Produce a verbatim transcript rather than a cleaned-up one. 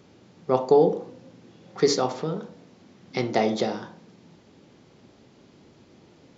Rocco Kristoffer and Daijah